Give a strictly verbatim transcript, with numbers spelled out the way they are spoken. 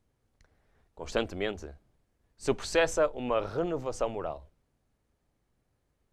Constantemente se processa uma renovação moral.